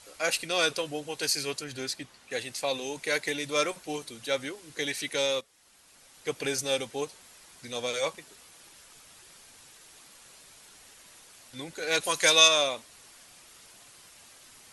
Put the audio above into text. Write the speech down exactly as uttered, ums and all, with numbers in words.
Acho que não é tão bom quanto esses outros dois que, que a gente falou, que é aquele do aeroporto. Já viu? O que ele fica, fica preso no aeroporto de Nova York. Nunca é com aquela.